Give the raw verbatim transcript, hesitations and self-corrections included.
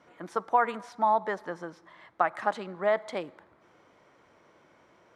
in supporting small businesses by cutting red tape.